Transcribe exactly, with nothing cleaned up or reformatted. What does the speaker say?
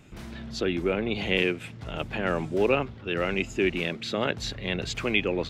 So you only have uh, power and water. They're only thirty amp sites, and it's twenty dollars